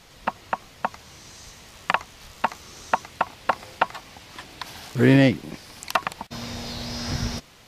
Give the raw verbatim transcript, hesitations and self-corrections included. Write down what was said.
Pretty neat.